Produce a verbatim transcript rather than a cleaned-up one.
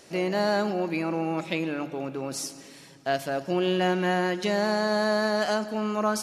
أَيَّدْنَاهُ بِرُوحِ الْقُدُسِ أَفَكُلَّمَا جَاءَكُمْ رَسُولٌ